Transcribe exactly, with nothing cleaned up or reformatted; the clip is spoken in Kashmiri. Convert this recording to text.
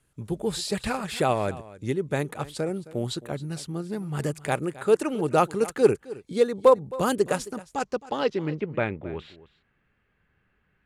بہٕ گوس سیٹھاہ شاد ییٚلہ بینک افسرن پونسہٕ کڈنس منٛز مےٚ مدد کرنہٕ خٲطرٕ مداخلت کٔر ییٚلہ بہٕ بنٛد گژھنہٕ پتہٕ پانژِ مِنٹہِ بینک گوس۔